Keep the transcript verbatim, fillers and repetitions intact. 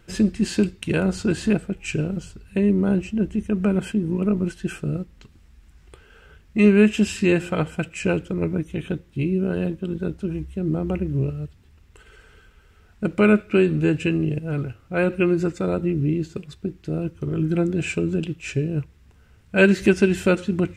Sentisse il chiasso e si affacciasse, e immaginati che bella figura avresti fatto. Invece si è affacciata una vecchia cattiva e ha gridato che chiamava le guardie. E poi la tua idea geniale. Hai organizzato la rivista, lo spettacolo, il grande show del liceo. Hai rischiato di farti bocciare.